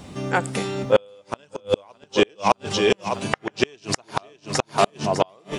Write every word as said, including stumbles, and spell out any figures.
اوكي. هناخد عض الدجاج عض الدجاج والدجاج مسحها مع بعض